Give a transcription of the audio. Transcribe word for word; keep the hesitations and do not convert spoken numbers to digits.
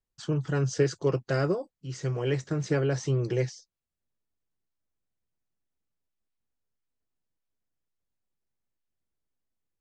Es un francés cortado y se molestan si hablas inglés.